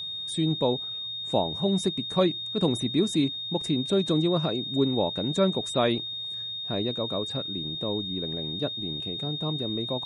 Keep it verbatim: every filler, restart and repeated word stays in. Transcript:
宣布防空識別區。佢同時表示，目前最重要嘅係緩和緊張局勢。喺一九九七年到二零零一年期間擔任美國